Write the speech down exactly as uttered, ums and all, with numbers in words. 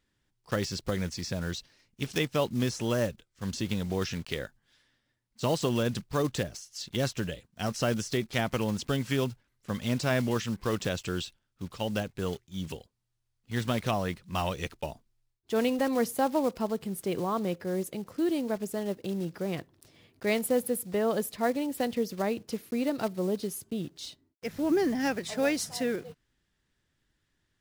crisis pregnancy centers if they felt misled from seeking abortion care. It's also led to protests yesterday outside the state capitol in Springfield from anti-abortion protesters who called that bill evil. Here's my colleague, Mawa Iqbal. Joining them were several Republican state lawmakers, including Representative Amy Grant. Grant says this bill is targeting centers' right to freedom of religious speech. If women have a choice to